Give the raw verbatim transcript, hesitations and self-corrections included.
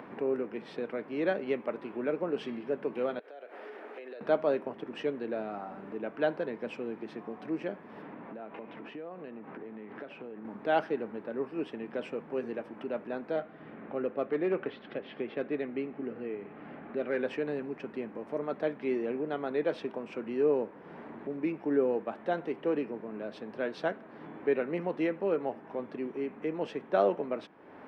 todo lo que se requiera y en particular con los sindicatos que van a estar en la etapa de construcción de la, de la planta en el caso de que se construya la construcción, en el, en el caso del montaje, los metalúrgicos y en el caso después de la futura planta con los papeleros que, que ya tienen vínculos de, de relaciones de mucho tiempo, de forma tal que de alguna manera se consolidó un vínculo bastante histórico con la central S A C, pero al mismo tiempo hemos, hemos estado conversando